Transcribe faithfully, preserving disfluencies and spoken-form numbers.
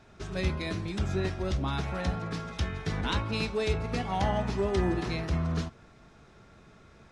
Making music with my friends, and I can't wait to get on the road again.